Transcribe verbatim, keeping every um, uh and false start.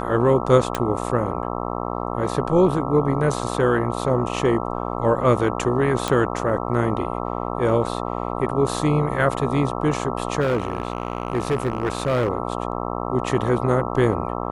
I wrote thus to a friend. I suppose it will be necessary in some shape or other to reassert Tract ninety, else it will seem after these bishops' charges as if it were silenced, which it has not been.